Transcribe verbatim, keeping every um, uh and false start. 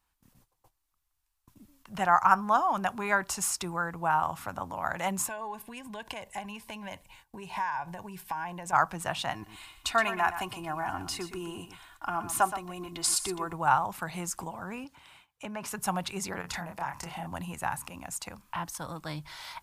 that are on loan, that we are to steward well for the Lord. And so if we look at anything that we have that we find as our possession, turning, turning that, that thinking, thinking around to be um, um, something we need to steward well for his glory, it makes it so much easier to turn it back to him when he's asking us to. Absolutely.